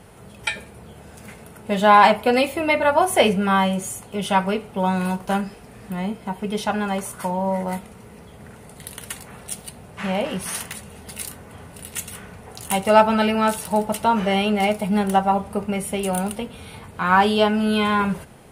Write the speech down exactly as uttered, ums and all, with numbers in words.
Eu já... É porque eu nem filmei pra vocês, mas eu já aguei planta, né? Já fui deixar na escola. E é isso. Aí tô lavando ali umas roupas também, né? Terminando de lavar a roupa que eu comecei ontem. Aí a minha...